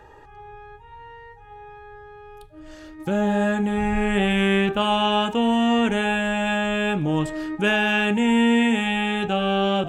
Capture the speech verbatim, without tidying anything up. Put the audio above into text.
Venid, adoremos, venid, adoremos.